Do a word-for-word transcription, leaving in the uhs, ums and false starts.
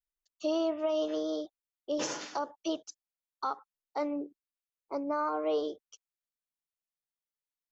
He really is a bit of an anarchic.